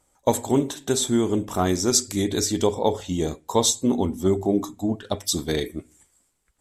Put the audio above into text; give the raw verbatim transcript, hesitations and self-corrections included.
Aufgrund des höheren Preises gilt es jedoch auch hier, Kosten und Wirkung gut abzuwägen.